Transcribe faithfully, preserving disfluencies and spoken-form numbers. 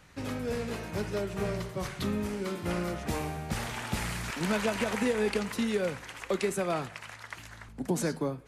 de la joie, partout il y a de la joie. Vous m'avez regardé avec un petit... Euh... Ok, ça va. Vous pensez à quoi?